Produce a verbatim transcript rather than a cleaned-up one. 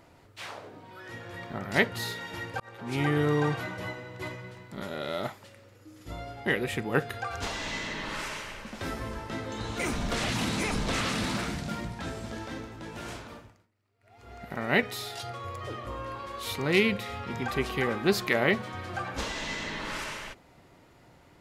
Alright. Can you... Uh... Here, this should work. Alright. Slade, you can take care of this guy.